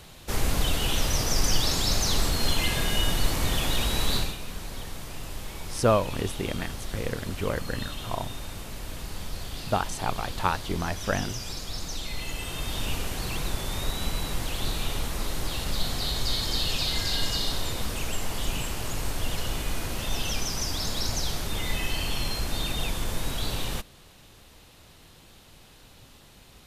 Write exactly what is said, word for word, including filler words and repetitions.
So is the emancipator and joy-bringer called. Thus have I taught you, my friends.